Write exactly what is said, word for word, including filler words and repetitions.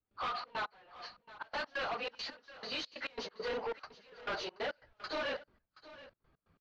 a także o większej czterdzieści pięć budynków rodzinnych, w których